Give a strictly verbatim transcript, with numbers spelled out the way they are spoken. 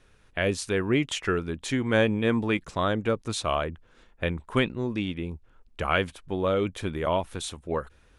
As they reached her, the two men nimbly climbed up the side, and Quentin leading, dived below to the office of work.